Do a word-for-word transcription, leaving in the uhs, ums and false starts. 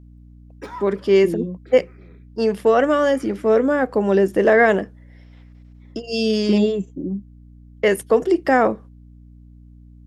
porque esa Sí. gente informa o desinforma como les dé la gana. Y Sí, sí. es complicado.